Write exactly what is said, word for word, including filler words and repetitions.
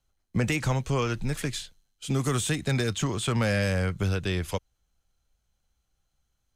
Men det er kommet på Netflix. Så nu kan du se den der tur, som er, hvad hedder det, fra